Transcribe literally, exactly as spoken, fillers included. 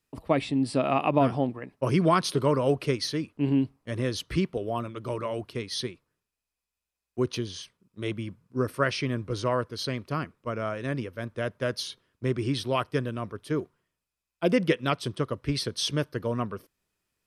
questions uh, about yeah. Holmgren. Well, he wants to go to O K C, mm-hmm. and his people want him to go to O K C, which is maybe refreshing and bizarre at the same time. But uh, in any event, that that's maybe he's locked into number two. I did get nuts and took a piece at Smith to go number three.